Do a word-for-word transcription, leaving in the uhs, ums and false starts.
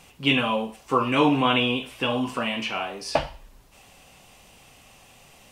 you know, for no money film franchise